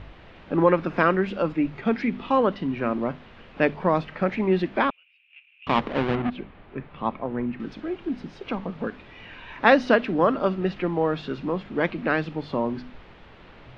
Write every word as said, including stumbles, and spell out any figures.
and one of the founders of the countrypolitan genre that crossed country music ballads pop arrangements with pop arrangements. Arrangements is such a hard word. As such, one of Mister Morris's most recognizable songs